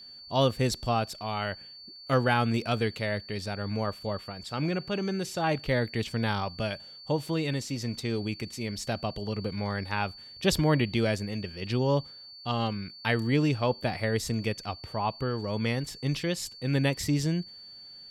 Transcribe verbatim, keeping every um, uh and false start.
all of his plots are around the other characters that are more forefront. So I'm going to put him in the side characters for now, but hopefully in a season two, we could see him step up a little bit more and have just more to do as an individual. Um, I really hope that Harrison gets a proper romance interest in the next season.